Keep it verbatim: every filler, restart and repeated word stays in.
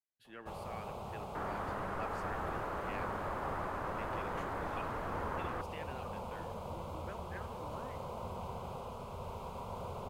She ever saw him hit a ball to the left side of the hand and get a triple up, you know, standing up in third. Well down the line.